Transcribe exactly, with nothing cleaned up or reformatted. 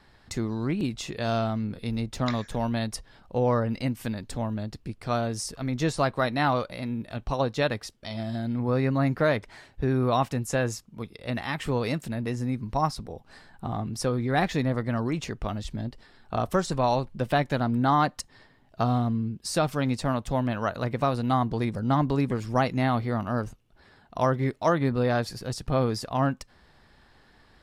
to reach um, an eternal torment or an infinite torment, because, I mean, just like right now in apologetics and William Lane Craig, who often says an actual infinite isn't even possible. Um, so you're actually never going to reach your punishment. Uh, first of all, the fact that I'm not um, suffering eternal torment, right? Like if I was a non-believer, non-believers right now here on earth, argu arguably, I, I suppose, aren't